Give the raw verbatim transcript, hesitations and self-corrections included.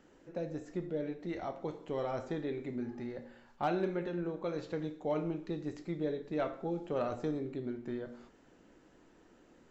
जिसकी वैलिडिटी आपको चौरासी दिन की मिलती है। अनलिमिटेड लोकल स्टडी कॉल मिलती है जिसकी वैलिडिटी आपको चौरासी दिन की मिलती है।